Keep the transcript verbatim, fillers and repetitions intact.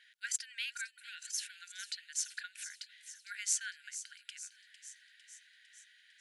Weston may grow cross from the wantonness of comfort, or his son might plague him.